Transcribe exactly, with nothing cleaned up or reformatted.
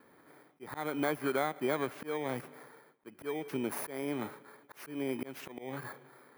You haven't measured up. You ever feel like the guilt and the shame of sinning against the Lord?